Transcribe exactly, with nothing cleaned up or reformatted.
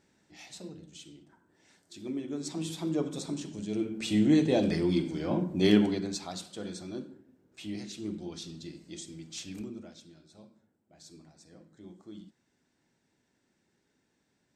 해석을 해주십니다. 지금 읽은 삼십삼 절부터 삼십구 절은 비유에 대한 내용이고요. 내일 보게 될 사십 절에서는 비유의 핵심이 무엇인지 예수님이 질문을 하시면서 말씀을 하세요. 그리고 그